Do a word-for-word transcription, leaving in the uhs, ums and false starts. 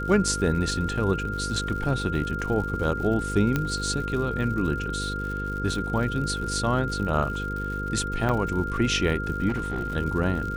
Whence then this intelligence, this capacity to talk about all themes, secular and religious, this acquaintance with science and art, this power to appreciate the beautiful and grand?